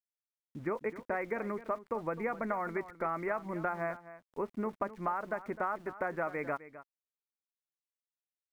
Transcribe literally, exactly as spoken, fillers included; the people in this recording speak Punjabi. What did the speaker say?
ਜੋ ਇੱਕ ਟਾਈਗਰ ਨੂੰ ਸਭ ਤੋਂ ਵਧੀਆ ਬਣਾਉਣ ਵਿੱਚ ਕਾਮਯਾਬ ਹੁੰਦਾ ਹੈ, ਉਸ ਨੂੰ ਪਚਮਾਰ ਦਾ ਖਿਤਾਬ ਦਿੱਤਾ ਜਾਵੇਗਾ।